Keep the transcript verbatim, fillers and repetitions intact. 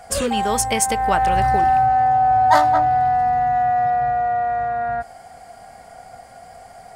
Unidos este cuatro de julio.